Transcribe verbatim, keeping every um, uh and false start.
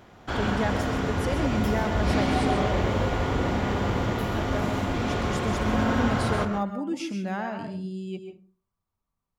Нельзя преследовать цели, нельзя бросать всё. Это что что что нужно думать всё равно о будущем, да, и